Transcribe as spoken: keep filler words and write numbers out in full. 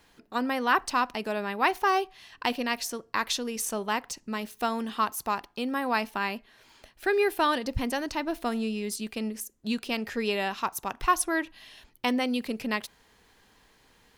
On my laptop, I go to my Wi-Fi. I can actually actually select my phone hotspot in my Wi-Fi. From your phone, it depends on the type of phone you use. You can you can create a hotspot password, and then you can connect.